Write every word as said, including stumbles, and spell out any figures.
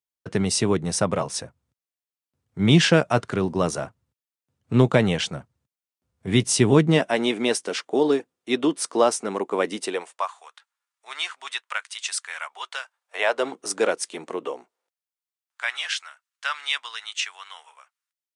сегодня собрался?» Миша открыл глаза. «Ну, конечно. Ведь сегодня они вместо школы идут с классным руководителем в поход. У них будет практическая работа рядом с городским прудом. Конечно, там не было ничего нового.